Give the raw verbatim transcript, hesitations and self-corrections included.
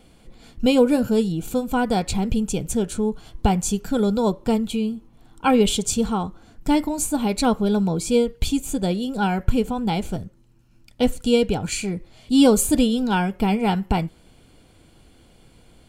没有任何已分发的产品检测出板奇克罗诺杆菌。二月十七号，该公司还召回了某些批次的婴儿配方奶粉。F D A 表示，已有四例婴儿感染板。